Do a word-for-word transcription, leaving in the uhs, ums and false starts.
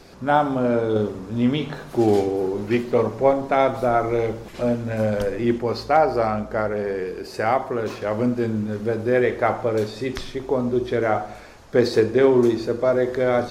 N-am uh, nimic cu Victor Ponta, dar uh, în uh, ipostaza în care se află și având în vedere că a părăsit și conducerea P S D-ului, se pare că